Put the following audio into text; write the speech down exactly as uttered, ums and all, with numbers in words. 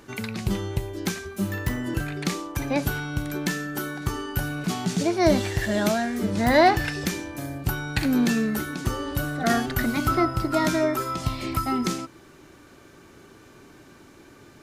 This, this is a trailer. This, hmm, are connected together. And